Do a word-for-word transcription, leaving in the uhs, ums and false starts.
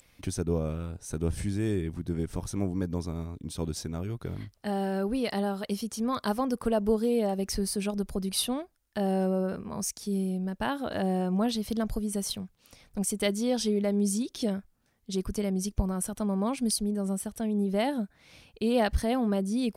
que ça doit, ça doit fuser et vous devez forcément vous mettre dans un, une sorte de scénario quand même. Euh, oui, alors effectivement, avant de collaborer avec ce, ce genre de production, euh, en ce qui est ma part, euh, moi j'ai fait de l'improvisation. Donc c'est-à-dire j'ai eu la musique, j'ai écouté la musique pendant un certain moment, je me suis mis dans un certain univers et après on m'a dit